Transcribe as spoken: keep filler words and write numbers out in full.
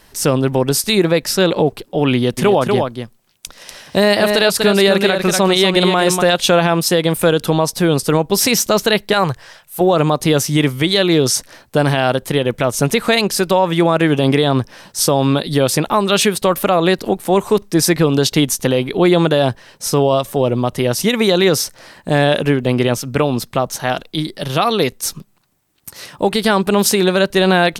sönder både styrväxel och oljetråg. oljetråg. Efter det så kunde Jerker Axelsson i egen majestät köra hem segern före Thomas Tunström, och på sista sträckan får Mattias Jirvelius den här tredjeplatsen till skänks av Johan Rudengren, som gör sin andra tjuvstart för rallyt och får sjuttio sekunders tidstillägg, och i och med det så får Mattias Jirvelius eh, Rudengrens bronsplats här i rallyt. Och i kampen om silveret i den här